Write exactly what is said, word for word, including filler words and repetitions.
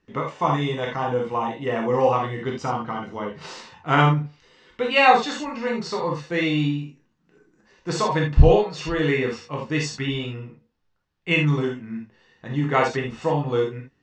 but funny in a kind of like, yeah, we're all having a good time kind of way. Um, but yeah, I was just wondering sort of the the sort of importance really of, of this being in Luton and you guys being from Luton.